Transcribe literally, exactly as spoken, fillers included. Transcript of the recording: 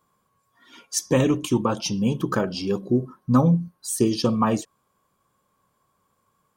Espero que o batimento cardíaco não seja mais